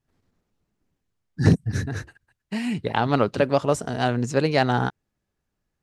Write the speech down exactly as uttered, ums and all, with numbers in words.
يا عم انا قلت لك بقى خلاص، انا بالنسبه لي انا